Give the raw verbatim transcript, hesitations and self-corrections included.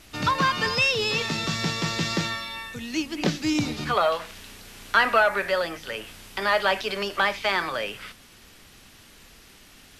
Oh, I believe. Believe in the beat. Hello, I'm Barbara Billingsley, and I'd like you to meet my family.